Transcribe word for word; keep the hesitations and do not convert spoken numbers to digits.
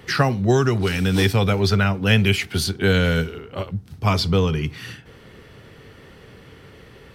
Trump were to win, and they thought that was an outlandish uh, possibility,